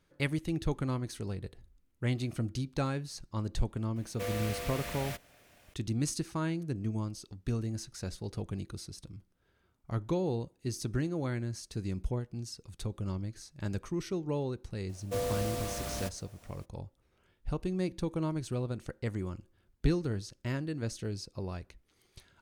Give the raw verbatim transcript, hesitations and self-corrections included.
Everything tokenomics related, ranging from deep dives on the tokenomics of the newest protocol to demystifying the nuance of building a successful token ecosystem. Our goal is to bring awareness to the importance of tokenomics and the crucial role it plays in defining the success of a protocol, helping make tokenomics relevant for everyone, builders and investors alike.